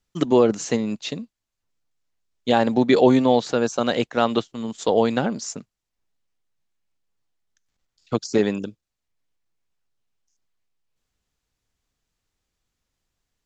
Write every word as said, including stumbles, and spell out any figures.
bu arada senin için? Yani bu bir oyun olsa ve sana ekranda sunulsa oynar mısın? Çok sevindim.